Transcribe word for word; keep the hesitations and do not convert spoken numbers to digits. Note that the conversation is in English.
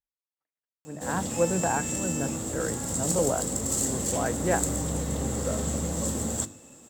When asked whether the action was necessary, nonetheless, he replied yes. So,